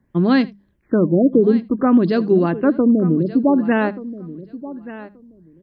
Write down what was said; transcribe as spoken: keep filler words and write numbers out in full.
अमय सगळं सोडून तुका म्हज्या गोवाचा संबंध कित्याक जाय?